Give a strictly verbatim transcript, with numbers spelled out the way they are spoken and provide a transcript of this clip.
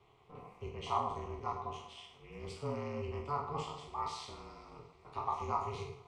y pensábamos de inventar cosas. Y esto de inventar cosas más eh, capacidad física,